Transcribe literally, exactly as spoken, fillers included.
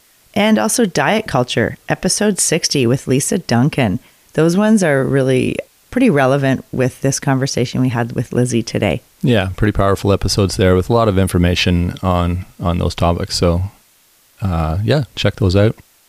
And also Diet Culture, episode sixty with Lisa Duncan. Those ones are really pretty relevant with this conversation we had with Lizzie today. Yeah, pretty powerful episodes there with a lot of information on, on those topics. So uh, yeah, check those out.